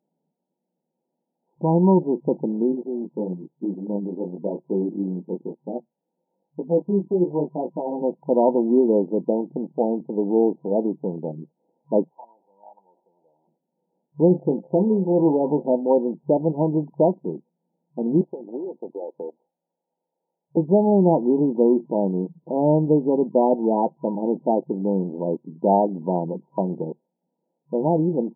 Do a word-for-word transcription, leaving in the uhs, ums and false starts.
Primals are such amazing things, these members of the bacteria-eating circus. The Professor is what taxonomists cut all the weirdos that don't conform to the rules for other kingdoms, like plants and animal kingdoms. For instance, some of these little rebels have more than seven hundred sexes, and we think we are progressive. They're generally not really very shiny, and they get a bad rap from unattractive names like dog vomit fungus. They're not even